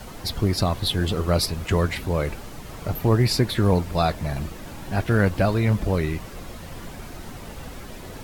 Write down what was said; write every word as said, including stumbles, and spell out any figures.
As police officers arrested George Floyd, a forty-six-year-old black man, after a deli employee